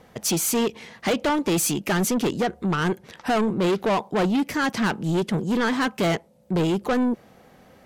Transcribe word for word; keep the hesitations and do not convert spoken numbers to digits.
設施喺當地時間星期一晚向美國位於卡塔爾同伊拉克嘅美軍